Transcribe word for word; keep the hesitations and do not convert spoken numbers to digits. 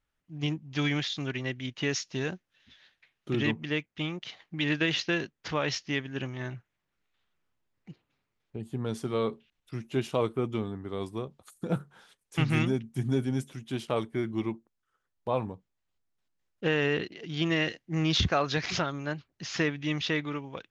duymuşsundur yine B T S diye. Biri Duydum. Blackpink, biri de işte Twice diyebilirim yani. Peki mesela Türkçe şarkılara dönelim biraz da. Hı hı. Dinle, dinlediğiniz Türkçe şarkı grup var mı? Ee, yine niş kalacak tahminen. Sevdiğim şey grubu var.